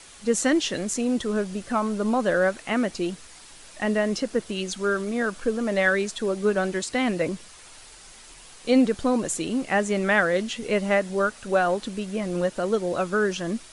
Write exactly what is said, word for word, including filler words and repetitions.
Dissension seemed to have become the mother of amity, and antipathies were mere preliminaries to a good understanding. In diplomacy, as in marriage, it had worked well to begin with a little aversion,